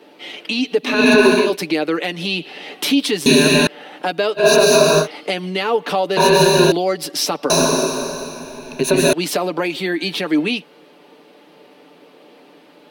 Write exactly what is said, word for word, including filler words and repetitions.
eat the Passover meal together, and he teaches them about the supper, and now call this the Lord's Supper. It's something that we celebrate here each and every week.